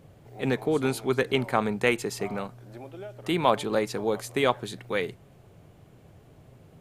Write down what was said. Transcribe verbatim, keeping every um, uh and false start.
in accordance with the incoming data signal. Demodulator works the opposite way.